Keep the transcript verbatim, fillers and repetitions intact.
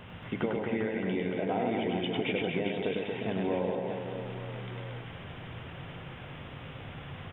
You go over here and you, and I usually just push up against it and roll.